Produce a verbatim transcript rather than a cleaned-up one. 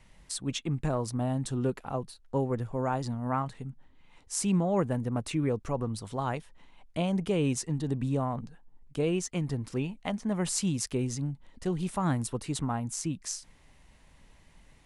which impels man to look out over the horizon around him, see more than the material problems of life, and gaze into the beyond, gaze intently and never cease gazing till he finds what his mind seeks.